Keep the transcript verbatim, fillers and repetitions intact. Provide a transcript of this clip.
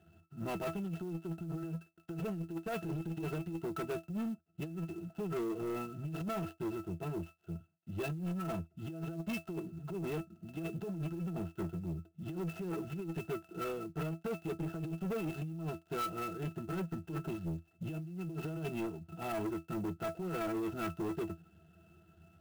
Но потом он начал, собственно говоря, создание этого театра, вот я записывал, когда с ним, я тоже э, не знал, что из этого получится. Я не знал. Я записывал, я, я дома не придумал, что это будет. Я вообще весь этот э, процесс, я приходил сюда и занимался э, этим проектом только здесь. Я, мне не было заранее, а, вот это там будет такое, а я знаю, что вот это...